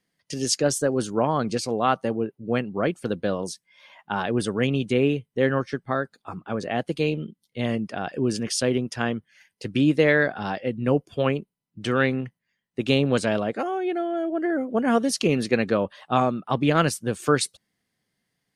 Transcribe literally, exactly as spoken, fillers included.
to discuss that was wrong, just a lot that w- went right for the Bills. Uh, it was a rainy day there in Orchard Park. Um, I was at the game, and uh, it was an exciting time to be there. Uh, at no point during the game was I like, oh, you know, I wonder, wonder how this game is going to go. Um, I'll be honest, the first